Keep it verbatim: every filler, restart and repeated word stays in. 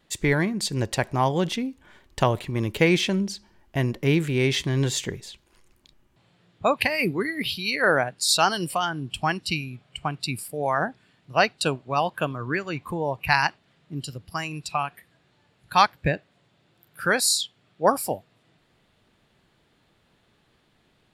experience in the technology, telecommunications, and aviation industries. Okay, we're here at Sun and Fun twenty twenty-four. I'd like to welcome a really cool cat into the Plane Talk cockpit, Chris Warfel.